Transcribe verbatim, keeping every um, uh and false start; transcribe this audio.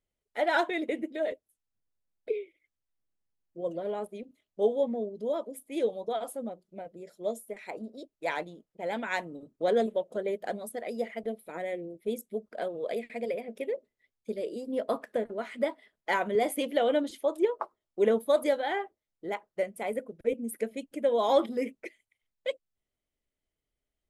انا اعمل ايه دلوقتي؟ والله العظيم هو موضوع، بصي هو موضوع اصلا ما ما بيخلصش حقيقي، يعني كلام عنه ولا المقالات. انا اصلا اي حاجه في على الفيسبوك او اي حاجه الاقيها كده تلاقيني اكتر واحده اعمل لها سيف لو انا مش فاضيه. ولو فاضيه بقى، لا ده انت عايزه كوبايه نسكافيه كده واقعد لك.